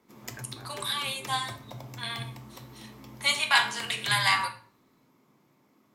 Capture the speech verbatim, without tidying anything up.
Cũng hay ta. Ừ. Thế thì bạn dự định là làm ở